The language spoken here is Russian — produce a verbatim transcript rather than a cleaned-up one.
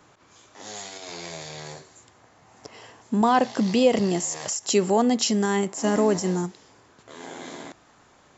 марк бернес с чего начинается родина